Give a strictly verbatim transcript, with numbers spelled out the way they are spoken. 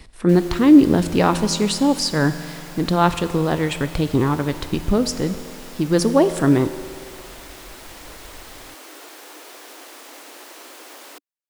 From the time you left the office yourself, sir, until after the letters were taken out of it to be posted, he was away from it.